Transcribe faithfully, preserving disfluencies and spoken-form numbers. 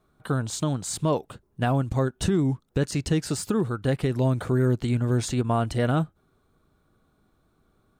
and Snow and Smoke. Now in part two, Betsy takes us through her decade-long career at the University of Montana,